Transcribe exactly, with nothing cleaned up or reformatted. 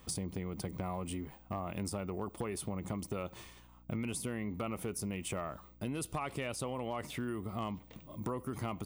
Same thing with technology uh, inside the workplace when it comes to administering benefits and H R. In this podcast, I want to walk through um, broker compensation